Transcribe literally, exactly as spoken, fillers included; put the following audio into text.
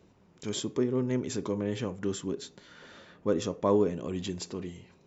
your superhero name is a combination of those words what is your power and origin story